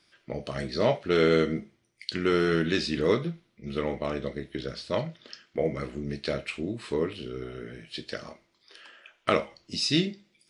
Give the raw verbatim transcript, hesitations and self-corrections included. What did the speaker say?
Bon, par exemple, euh, le, les ilodes, nous allons en parler dans quelques instants. Bon, ben, vous le mettez à true, false, euh, et cetera. Alors, ici,